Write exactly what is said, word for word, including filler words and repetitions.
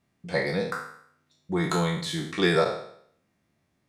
peg in it. We're going to play that